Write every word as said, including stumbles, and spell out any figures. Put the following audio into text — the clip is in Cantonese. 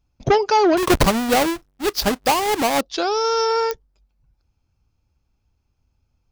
逛街搵個朋友一齊打麻雀